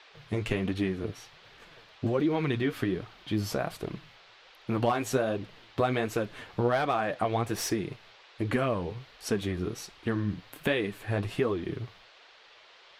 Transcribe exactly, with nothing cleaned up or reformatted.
and came to Jesus. "What do you want me to do for you?" Jesus asked him. And the blind said, blind man said, "Rabbi, I want to see." "Go," said Jesus. "Your faith had healed you."